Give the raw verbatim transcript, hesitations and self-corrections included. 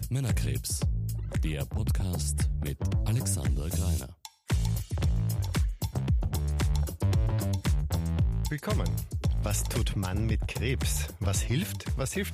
Männerkrebs, der Podcast mit Alexander Greiner. Willkommen. Was tut Mann mit Krebs? Was hilft? Was hilft